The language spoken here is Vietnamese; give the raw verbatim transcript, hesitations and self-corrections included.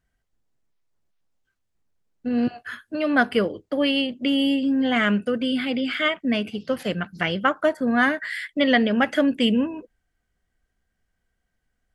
Ừ, nhưng mà kiểu tôi đi làm, tôi đi hay đi hát này thì tôi phải mặc váy vóc các thứ á, nên là nếu mà thâm tím